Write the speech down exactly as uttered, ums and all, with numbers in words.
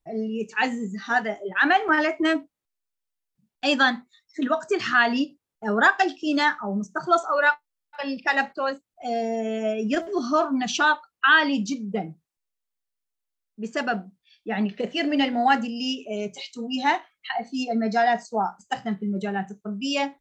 اللي تعزز هذا العمل مالتنا. أيضا في الوقت الحالي أوراق الكينا أو مستخلص أوراق الكالبتوز يظهر نشاط عالي جدا بسبب يعني الكثير من المواد اللي تحتويها في المجالات، سواء استخدم في المجالات الطبية